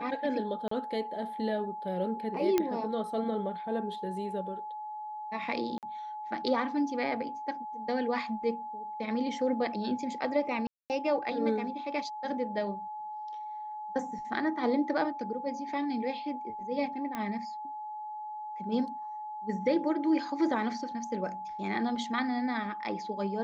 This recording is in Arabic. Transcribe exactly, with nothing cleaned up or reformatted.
حاجة ان في. المطارات كانت قافلة والطيران كان قافل، احنا ايوه، كنا وصلنا لمرحلة مش لذيذة برضو. ده حقيقي. فايه، عارفه انت بقى بقيتي تاخدي الدواء لوحدك وبتعملي شوربه، يعني انت مش قادره تعملي حاجه وقايمه امم. تعملي حاجه عشان تاخدي الدواء. بس فانا اتعلمت بقى من التجربه دي فعلا الواحد ازاي يعتمد على نفسه. تمام. وازاي برضو يحافظ على نفسه في نفس الوقت. يعني انا مش معنى ان انا ع- اي صغيره